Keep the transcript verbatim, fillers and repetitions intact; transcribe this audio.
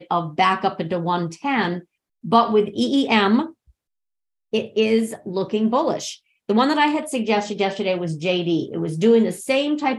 of back up into one ten, but with E E M, it is looking bullish. The one that I had suggested yesterday was J D. It was doing the same type